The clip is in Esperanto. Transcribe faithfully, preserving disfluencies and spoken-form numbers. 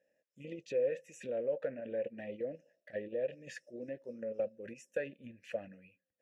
Ili ĉeestis la lokan lernejon kaj lernis kune kun la laboristaj infanoj.